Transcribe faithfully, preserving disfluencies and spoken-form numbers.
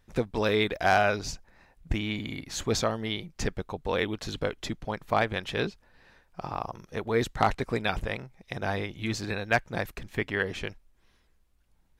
the blade as the Swiss Army typical blade, which is about two point five inches. Um, it weighs practically nothing, and I use it in a neck knife configuration.